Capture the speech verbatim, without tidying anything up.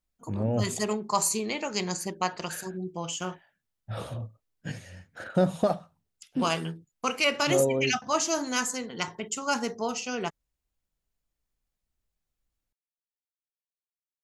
¿Cómo puede No. ser un cocinero que no sepa trozar un pollo? Bueno, porque parece No que voy. los pollos nacen, las pechugas de pollo, las